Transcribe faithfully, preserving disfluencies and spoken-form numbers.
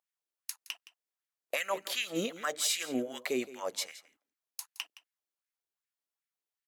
En okinyi ma chieng' wuok ei boche.